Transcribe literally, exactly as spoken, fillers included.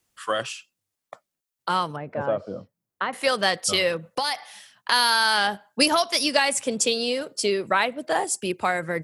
fresh. Oh my gosh. That's how I feel. I feel that too. Oh. But uh, we hope that you guys continue to ride with us, be part of our